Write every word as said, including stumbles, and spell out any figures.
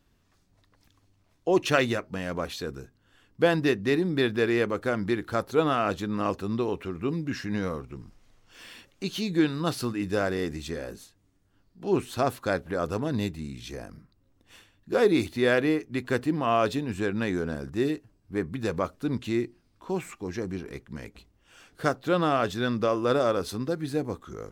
O çay yapmaya başladı. Ben de derin bir dereye bakan bir katran ağacının altında oturdum, düşünüyordum. İki gün nasıl idare edeceğiz? Bu saf kalpli adama ne diyeceğim? Gayri ihtiyari dikkatim ağacın üzerine yöneldi ve bir de baktım ki koskoca bir ekmek. Katran ağacının dalları arasında bize bakıyor.